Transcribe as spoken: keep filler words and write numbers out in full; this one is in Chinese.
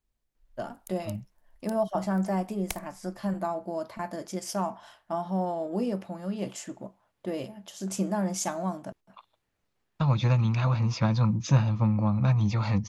的，对，嗯因为我好像在地理杂志看到过它的介绍，然后我也有朋友也去过，对，就是挺让人向往的。那我觉得你应该会很喜欢这种自然风光，那你就很